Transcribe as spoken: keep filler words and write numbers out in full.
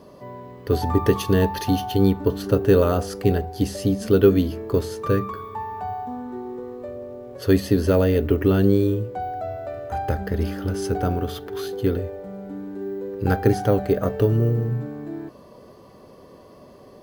To zbytečné tříštění podstaty lásky na tisíc ledových kostek, co jsi vzala je do dlaní a tak rychle se tam rozpustily na krystalky atomů